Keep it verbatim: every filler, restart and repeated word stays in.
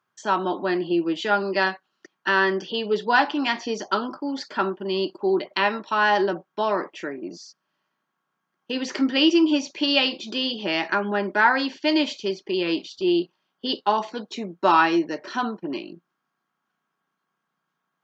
some when he was younger, and he was working at his uncle's company called Empire Laboratories. He was completing his PhD here, and when Barry finished his PhD, he offered to buy the company.